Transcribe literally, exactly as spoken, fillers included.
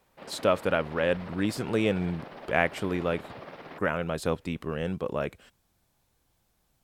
stuff that I've read recently and actually like grounded myself deeper in, but like